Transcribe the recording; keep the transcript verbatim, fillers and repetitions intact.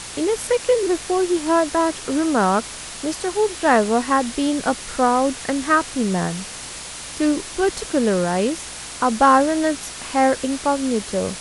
In a second before he heard that remark, Mister Hoopdriver had been a proud and happy man. To particularize, a baronet's hair incognito,